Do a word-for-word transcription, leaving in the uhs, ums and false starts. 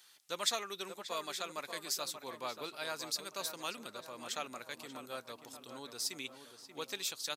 د مشال لودونکو په مشال مرکه کې ساسو قربا ګل ایازم څنګه تاسو ته معلومه ده په مشال مرکه کې منګه د پښتنو د سیمې وتلی شخصیت